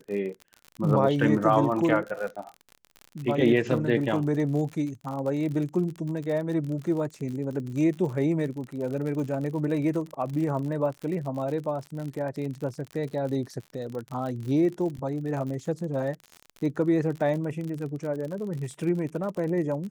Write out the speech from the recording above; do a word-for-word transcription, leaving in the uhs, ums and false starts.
थे, मतलब भाई उस ये टाइम तो रावण क्या बिल्कुल, कर रहा था। ठीक भाई है, ये ये तो सब तुमने देख के बिल्कुल हम। मेरे मुंह की, हाँ भाई ये बिल्कुल तुमने क्या है मेरे मुंह की बात छीन ली। मतलब ये तो है ही मेरे को कि अगर मेरे को जाने को मिला, ये तो अभी हमने बात कर ली हमारे पास में हम क्या चेंज कर सकते हैं क्या देख सकते हैं, बट हाँ ये तो भाई मेरा हमेशा से रहा है कि कभी ऐसा टाइम मशीन जैसा कुछ आ जाए ना तो मैं हिस्ट्री में इतना पहले जाऊं